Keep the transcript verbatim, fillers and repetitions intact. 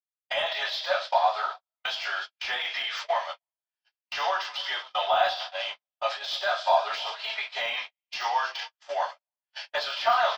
and his stepfather, Mister J D Foreman. George was given the last name of his stepfather, so he became George Foreman. As a child,